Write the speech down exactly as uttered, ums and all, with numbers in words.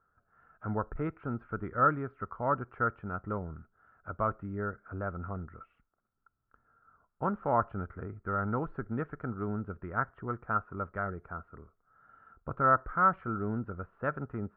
and were patrons for the earliest recorded church in Athlone about the year eleven hundred. Unfortunately, there are no significant ruins of the actual castle of Garrycastle, but there are partial ruins of a seventeenth